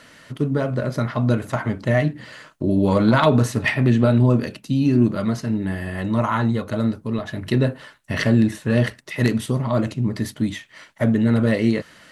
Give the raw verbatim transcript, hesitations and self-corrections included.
توت بقى ابدا مثلا احضر الفحم بتاعي واولعه، بس ما بحبش بقى ان هو يبقى كتير ويبقى مثلا آه، النار عاليه والكلام ده كله، عشان كده هيخلي الفراخ تتحرق بسرعه ولكن ما تستويش. بحب ان انا بقى ايه،